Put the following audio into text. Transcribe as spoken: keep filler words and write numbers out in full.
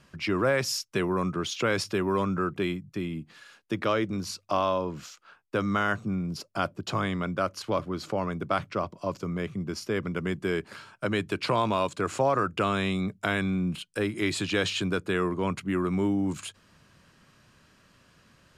duress, they were under stress, they were under the the the guidance of the Martins at the time, and that's what was forming the backdrop of them making this statement amid the amid the trauma of their father dying and a, a suggestion that they were going to be removed.